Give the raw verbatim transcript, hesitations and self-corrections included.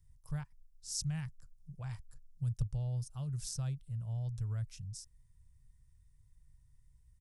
Crack, smack, whack went the balls out of sight in all directions.